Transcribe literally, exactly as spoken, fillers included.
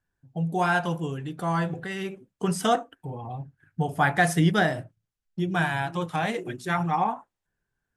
Hôm qua tôi vừa đi coi một cái concert của một vài ca sĩ về, nhưng mà tôi thấy ở trong đó